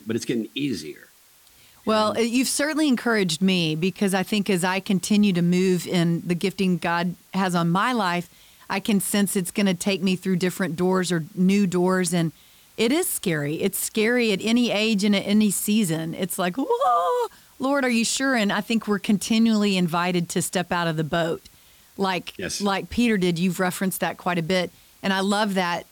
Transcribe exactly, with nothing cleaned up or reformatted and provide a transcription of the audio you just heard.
but it's getting easier. Well, you know? You've certainly encouraged me, because I think as I continue to move in the gifting God has on my life, I can sense it's going to take me through different doors or new doors. And it is scary. It's scary at any age and at any season. It's like, whoa, Lord, are you sure? And I think we're continually invited to step out of the boat. Like, yes. like Peter did. You've referenced that quite a bit. And I love that